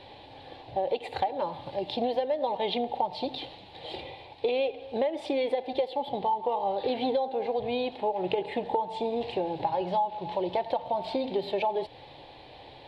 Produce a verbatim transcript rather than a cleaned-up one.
euh, extrême euh, qui nous amène dans le régime quantique. Et même si les applications ne sont pas encore euh, évidentes aujourd'hui pour le calcul quantique, euh, par exemple, ou pour les capteurs quantiques de ce genre de